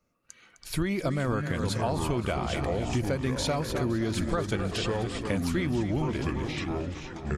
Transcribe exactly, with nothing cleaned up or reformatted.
Three Americans also died defending South Korea's presidential, and three were wounded.